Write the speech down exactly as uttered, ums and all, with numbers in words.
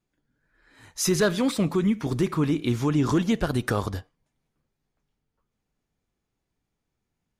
Ces avions sont connus pour décoller et voler reliés par des cordes.